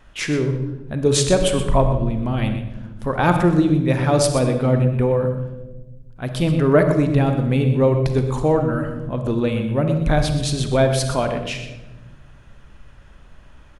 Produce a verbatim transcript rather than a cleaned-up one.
True, and those steps were probably mine, for after leaving the house by the garden door, I came directly down the main road to the corner of the lane, running past Missus Webb's cottage.